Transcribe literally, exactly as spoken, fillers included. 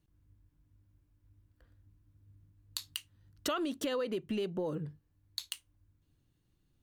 Tomike wey dey play ball